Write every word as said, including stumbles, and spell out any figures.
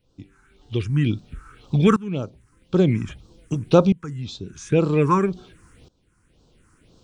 dos mil. Guardonat. Premis. Octavi Pallissa. Serrador